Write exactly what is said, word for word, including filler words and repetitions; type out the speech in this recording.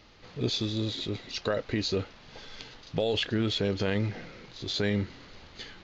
This is just a scrap piece of ball screw, the same thing. It's the same